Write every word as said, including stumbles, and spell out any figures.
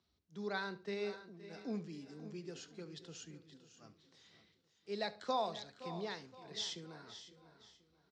durante un, un video, un video che ho visto su YouTube. E la cosa che mi ha impressionato